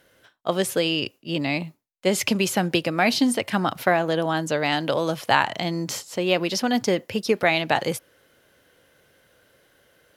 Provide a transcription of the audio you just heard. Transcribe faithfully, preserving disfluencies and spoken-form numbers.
obviously, you know, there's can be some big emotions that come up for our little ones around all of that. And so, yeah, we just wanted to pick your brain about this.